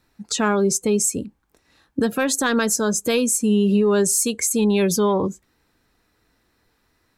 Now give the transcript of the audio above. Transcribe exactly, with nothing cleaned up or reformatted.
Charlie Stacy. The first time I saw Stacy, he was sixteen years old.